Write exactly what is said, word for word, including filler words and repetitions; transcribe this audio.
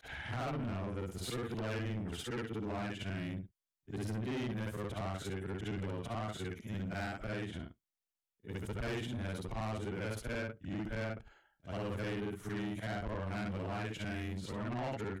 how to know that the circulating restricted light chain is indeed nephrotoxic or tubulotoxic in that patient. If the patient has a positive S P E P, U P E P, elevated free kappa or lambda light chains, or an altered